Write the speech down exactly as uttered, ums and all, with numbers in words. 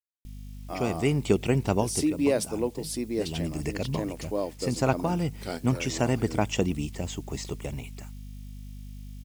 cioè venti o trenta volte più abbondante dell'anidride carbonica, senza la quale non ci sarebbe traccia di vita su questo pianeta.